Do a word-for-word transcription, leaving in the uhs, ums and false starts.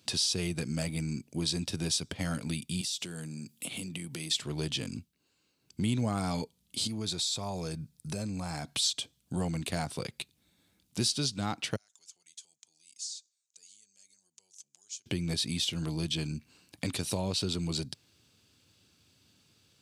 to say that Meghan was into this apparently Eastern Hindu-based religion. Meanwhile, he was a solid, then lapsed Roman Catholic. This does not track with what he told police, that he and Meghan were both worshiping this Eastern religion and Catholicism was a